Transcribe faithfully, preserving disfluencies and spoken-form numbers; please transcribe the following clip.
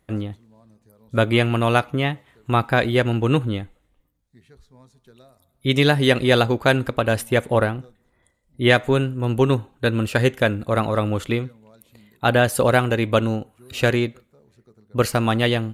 Bagi yang menolaknya, maka ia membunuhnya. Inilah yang ia lakukan kepada setiap orang. Ia pun membunuh dan mensyahidkan orang-orang Muslim. Ada seorang dari Banu Syarid bersamanya yang